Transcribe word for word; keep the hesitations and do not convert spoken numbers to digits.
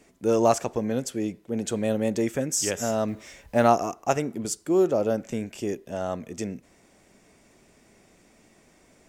the last couple of minutes, we went into a man-to-man defense. Yes. Um, and I, I think it was good. I don't think it um, it didn't